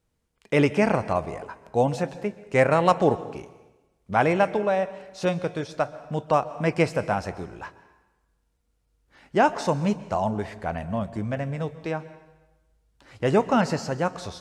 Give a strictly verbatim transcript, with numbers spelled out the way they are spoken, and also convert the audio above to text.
Eli kerrataan vielä. Konsepti kerralla purkkiin. Välillä tulee sönkötystä, mutta me kestetään se kyllä. Jakson mitta on lyhkäinen, noin kymmenen minuuttia. Ja jokaisessa jaksossa